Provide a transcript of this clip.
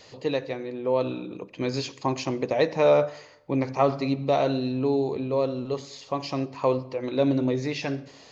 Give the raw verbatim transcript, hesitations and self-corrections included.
قلت لك يعني اللي هو الاوبتمايزيشن فانكشن بتاعتها، وانك تحاول تجيب بقى اللو اللي هو اللوس فانكشن تحاول تعمل لها مينيمايزيشن.